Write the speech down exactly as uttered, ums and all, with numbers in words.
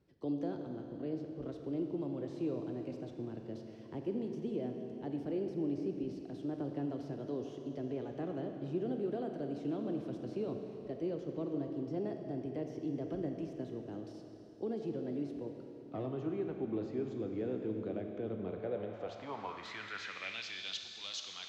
Compta amb la corresponent commemoració en aquestes comarques. Aquest migdia, a diferents municipis ha sonat el cant dels segadors i també a la tarda, Girona viurà la tradicional manifestació que té el suport d'una quinzena d'entitats independentistes locals. On a Girona, Lluís Poch? A la majoria de poblacions la diada té un caràcter marcadament festiu amb audicions de sardanes i dirans populars com a